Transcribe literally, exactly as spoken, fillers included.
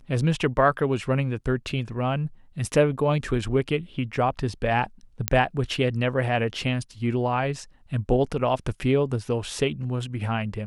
As Mister Barker was running the thirteenth run, instead of going to his wicket, he dropped his bat, the bat which he had never had a chance to utilize, and bolted off the field as though Satan was behind him.